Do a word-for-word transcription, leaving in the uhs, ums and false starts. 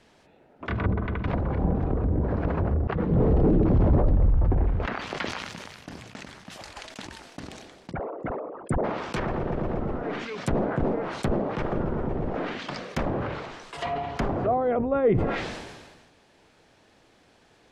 Sorry I'm late.